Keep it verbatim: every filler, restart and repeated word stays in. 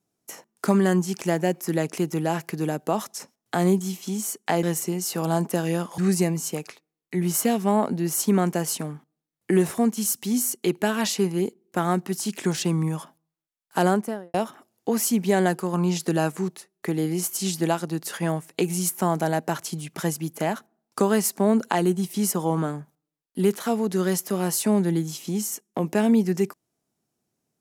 Comme l'indique la date de la clé de l'arc de la porte, un édifice adressé sur l'intérieur du douzième siècle, lui servant de cimentation. Le frontispice est parachevé par un petit clocher-mur. À l'intérieur, aussi bien la corniche de la voûte que les vestiges de l'arc de triomphe existant dans la partie du presbytère correspondent à l'édifice romain. Les travaux de restauration de l'édifice ont permis de découvrir